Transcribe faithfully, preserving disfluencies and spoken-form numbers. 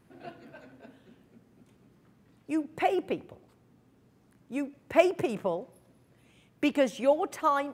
You pay people. You pay people because your time